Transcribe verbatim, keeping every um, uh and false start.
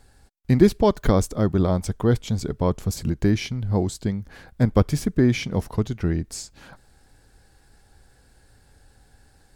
In this podcast, I will answer questions about facilitation, hosting, and participation of Coded Reads.